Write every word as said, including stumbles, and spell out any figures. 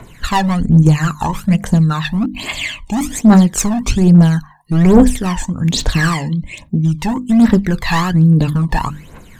dreimal im Jahr aufmerksam machen. Dieses Mal zum Thema Loslassen und Strahlen, wie du innere Blockaden, darunter auch